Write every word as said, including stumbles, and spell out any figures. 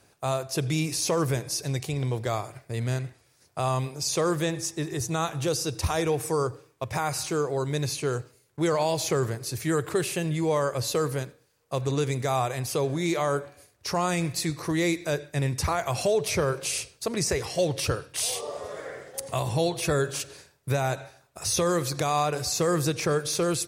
uh, to be servants in the kingdom of God. Amen. Um, servants is not just a title for a pastor or a minister. We are all servants. If you're a Christian, you are a servant of the living God. And so we are trying to create a, an entire, a whole church. Somebody say whole church. A whole church that serves God, serves the church, serves